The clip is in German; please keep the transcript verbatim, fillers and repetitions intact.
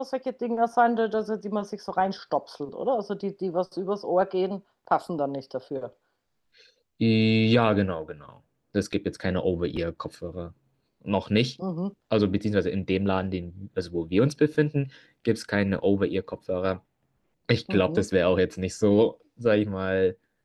solche Dinger sein, also die man sich so reinstopselt, oder? Also die, die was übers Ohr gehen, passen dann nicht dafür. Ja, genau, genau. Es gibt jetzt keine Over-Ear-Kopfhörer. Noch nicht. Mhm. Also beziehungsweise in dem Laden, den, also wo wir uns befinden, gibt es keine Over-Ear-Kopfhörer. Ich glaube, mhm. das wäre auch jetzt nicht so, sag ich mal,